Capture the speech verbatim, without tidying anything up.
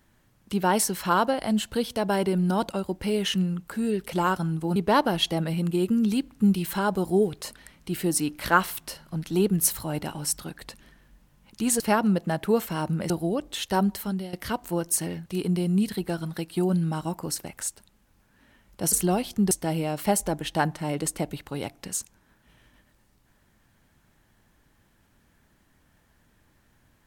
Die weiße Farbe entspricht dabei dem nordeuropäischen, kühl-klaren Wohn. Die Berberstämme hingegen liebten die Farbe Rot, die für sie Kraft und Lebensfreude ausdrückt. Diese Färben mit Naturfarben ist Rot stammt von der Krabwurzel, die in den niedrigeren Regionen Marokkos wächst. Das Leuchten ist daher fester Bestandteil des Teppichprojektes.